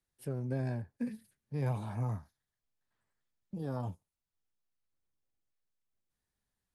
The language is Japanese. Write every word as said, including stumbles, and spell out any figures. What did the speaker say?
ですよね。いや、いや、